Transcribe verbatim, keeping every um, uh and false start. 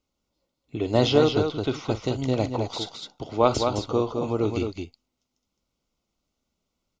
Le nageur doit toutefois terminer la course pour voir son record homologué.